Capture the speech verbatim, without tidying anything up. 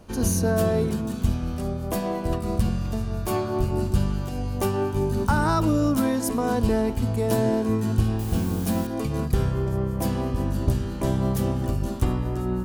To say I will raise my neck again.